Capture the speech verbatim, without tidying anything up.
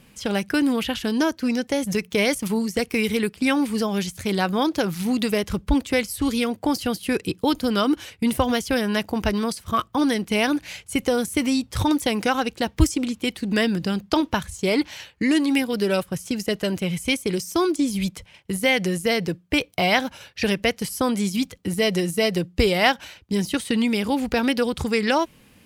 Sur la cône où on cherche un hôte ou une hôtesse de caisse, vous accueillerez le client, vous enregistrez la vente. Vous devez être ponctuel, souriant, consciencieux et autonome. Une formation et un accompagnement se fera en interne. C'est un C D I trente-cinq heures avec la possibilité tout de même d'un temps partiel. Le numéro de l'offre, si vous êtes intéressé, c'est le cent dix-huit Z Z P R. Je répète, cent dix-huit Z Z P R. Bien sûr, ce numéro vous permet de retrouver l'offre